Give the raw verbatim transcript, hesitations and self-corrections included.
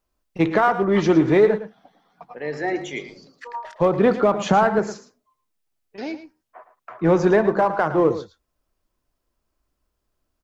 Ricardo Luiz de Oliveira. Presente. Rodrigo Campos Chagas. Sim. E Rosilene do Carmo Cardoso.